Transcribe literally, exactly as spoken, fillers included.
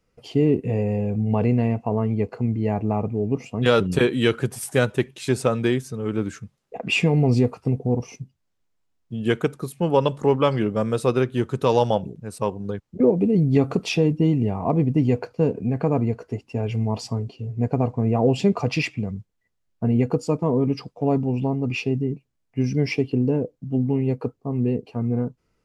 Ki e, marinaya falan yakın bir yerlerde olursan Ya ki te- yakıt isteyen tek kişi sen değilsin, öyle düşün. ya bir şey olmaz, yakıtını korursun. Yakıt kısmı bana problem geliyor. Ben mesela direkt yakıt alamam hesabındayım. Yo, bir de yakıt şey değil ya. Abi bir de yakıtı, ne kadar yakıta ihtiyacın var sanki. Ne kadar kolay. Ya o senin kaçış planı. Hani yakıt zaten öyle çok kolay bozulan da bir şey değil. Düzgün şekilde bulduğun yakıttan bir kendine